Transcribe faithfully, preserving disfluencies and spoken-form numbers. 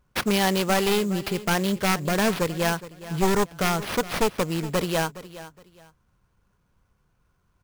میں آنے والے میٹھے پانی کا بڑا ذریعہ یورپ کا سب سے طویل دریا